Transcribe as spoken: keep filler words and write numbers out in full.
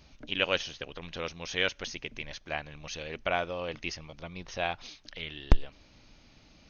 Y luego eso, si te gustan mucho los museos, pues sí que tienes plan el Museo del Prado, el Thyssen-Bornemisza, el...